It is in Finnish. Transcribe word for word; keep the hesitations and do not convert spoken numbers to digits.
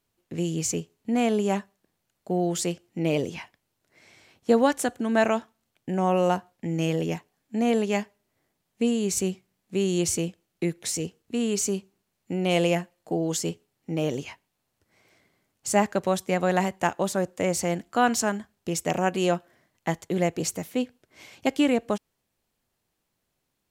viisi neljä kuusi neljä ja WhatsApp-numero nolla neljä neljä viisi viisi yksi viisi neljä kuusi neljä. Sähköpostia voi lähettää osoitteeseen kansan piste radio ät yle piste fi ja kirjeposti